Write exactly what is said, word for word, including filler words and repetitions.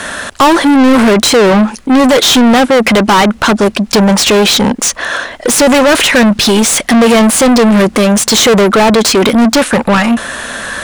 All who knew her, too, knew that she never could abide public demonstrations, so they left her in peace and began sending her things to show their gratitude in a different way.